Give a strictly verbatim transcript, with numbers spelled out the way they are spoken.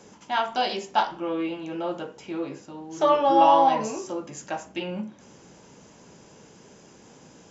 then after it start growing you know the tail is so long and so disgusting